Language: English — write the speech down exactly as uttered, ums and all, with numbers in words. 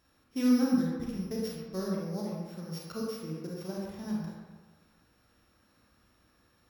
He remembered picking bits of burning wood from his coat sleeve with his left hand.